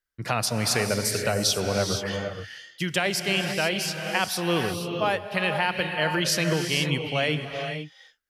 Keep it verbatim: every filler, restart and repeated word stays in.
and constantly say that it's the dice or whatever. Do dice games dice? Absolutely. But can it happen every single game you play?